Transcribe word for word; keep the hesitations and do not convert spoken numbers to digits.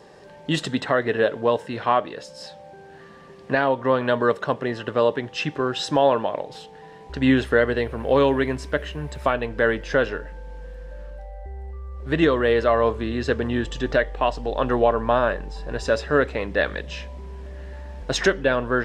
used to be targeted at wealthy hobbyists. Now a growing number of companies are developing cheaper, smaller models to be used for everything from oil rig inspection to finding buried treasure. VideoRay's R O Vs have been used to detect possible underwater mines and assess hurricane damage. A stripped-down version